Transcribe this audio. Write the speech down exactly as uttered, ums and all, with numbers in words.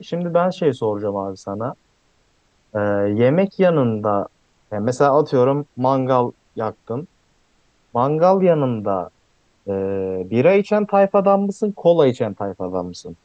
Şimdi ben şey soracağım abi sana. Ee, yemek yanında yani mesela atıyorum mangal yaktın. Mangal yanında e, bira içen tayfadan mısın, kola içen tayfadan mısın?